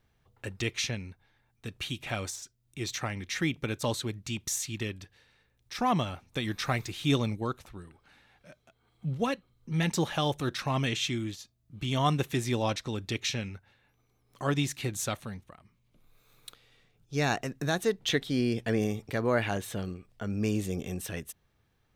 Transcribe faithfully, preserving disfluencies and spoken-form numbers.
addiction that Peak House is trying to treat, but it's also a deep-seated trauma that you're trying to heal and work through. What mental health or trauma issues beyond the physiological addiction are these kids suffering from? Yeah, and that's a tricky, I mean, Gabor has some amazing insights.